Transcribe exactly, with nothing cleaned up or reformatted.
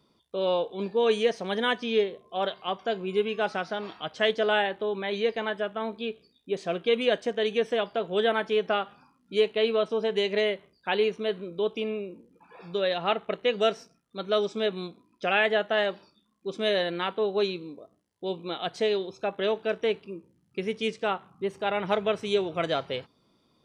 तो उनको ये समझना चाहिए। और अब तक बीजेपी का शासन अच्छा ही चला है, तो मैं ये कहना चाहता हूँ कि ये सड़कें भी अच्छे तरीके से अब तक हो जाना चाहिए था। ये कई वर्षों से देख रहे, खाली इसमें दो तीन दो हर प्रत्येक वर्ष मतलब उसमें चढ़ाया जाता है, उसमें ना तो कोई वो अच्छे उसका प्रयोग करते किसी चीज़ का, जिस कारण हर वर्ष ये उखड़ जाते हैं।